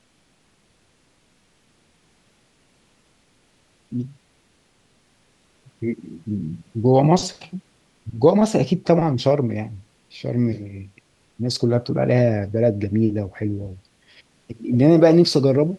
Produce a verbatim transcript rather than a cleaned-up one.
جوه مصر. جوه مصر اكيد طبعا شرم يعني. شرم الناس كلها بتقول عليها بلد جميله وحلوه. اللي انا بقى نفسي اجربه